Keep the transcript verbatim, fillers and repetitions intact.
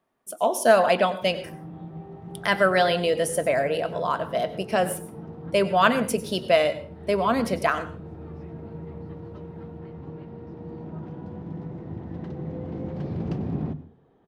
Also, I don't think ever really knew the severity of a lot of it because they wanted to keep it, they wanted to down.